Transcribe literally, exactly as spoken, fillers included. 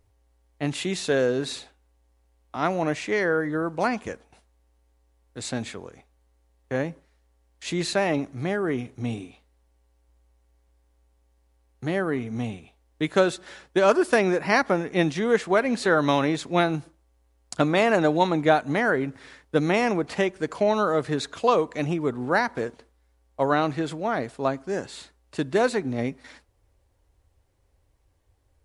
And she says, I want to share your blanket, essentially. Okay? She's saying, marry me. Marry me. Because the other thing that happened in Jewish wedding ceremonies, when a man and a woman got married, the man would take the corner of his cloak and he would wrap it around his wife like this to designate